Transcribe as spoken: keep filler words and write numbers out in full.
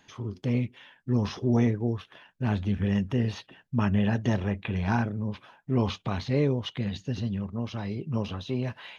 disfruté los juegos, las diferentes maneras de recrearnos, los paseos que este señor nos, ahí- nos hacía